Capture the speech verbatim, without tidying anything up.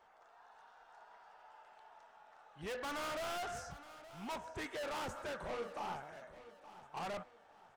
ये बनारस मुक्ति के रास्ते खोलता है और